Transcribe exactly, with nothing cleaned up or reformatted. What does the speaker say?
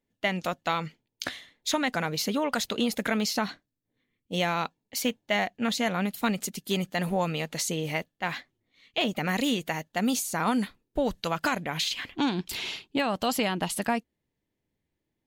sitten tota, somekanavissa julkaistu Instagramissa ja sitten, no siellä on nyt fanit sitten kiinnittänyt huomiota siihen, että ei tämä riitä, että missä on puuttuva Kardashian. Mm. Joo, tosiaan tässä kaikki